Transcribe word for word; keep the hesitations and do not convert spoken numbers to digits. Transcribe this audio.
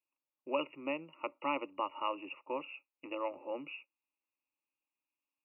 Wealthy men had private bathhouses, of course, in their own homes.